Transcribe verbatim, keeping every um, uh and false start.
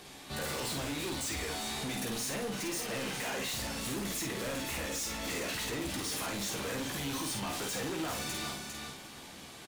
Rosmarin Luziger mit dem Seltis Berggeist. Luziger Bergkäse, hergestellt aus feinster Bergmilch aus dem Appenzellerland.